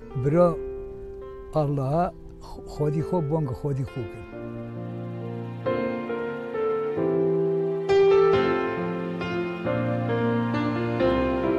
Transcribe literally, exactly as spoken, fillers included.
برا الله خودی خوب بانگ خودی خوب